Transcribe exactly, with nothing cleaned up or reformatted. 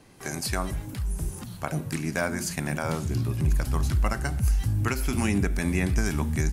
Atención para utilidades generadas del dos mil catorce para acá, pero esto es muy independiente de lo que